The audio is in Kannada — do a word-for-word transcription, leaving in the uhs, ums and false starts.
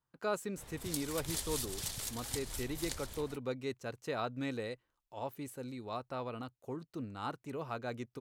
ಹಣಕಾಸಿನ್ ಸ್ಥಿತಿ ನಿರ್ವಹಿಸೋದು ಮತ್ತೆ ತೆರಿಗೆ ಕಟ್ಟೋದ್ರ್ ಬಗ್ಗೆ ಚರ್ಚೆ ಆದ್ಮೇಲೆ ಆಫೀಸಲ್ಲಿ ವಾತಾವರಣ ಕೊಳ್ತು ನಾರ್ತಿರೋ ಹಾಗಾಗಿತ್ತು.